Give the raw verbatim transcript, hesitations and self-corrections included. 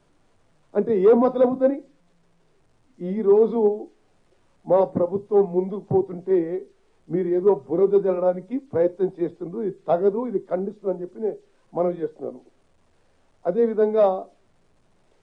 అంటే ఏం మతలబుతని ఈరోజు మా ప్రభుత్వం ముందుకు పోతుంటే మీరు ఏదో బురద జల్లడానికి ప్రయత్నం చేస్తున్నారు. ఇది తగదు, ఇది ఖండిస్తుందని చెప్పి మనం చేస్తున్నాను. అదేవిధంగా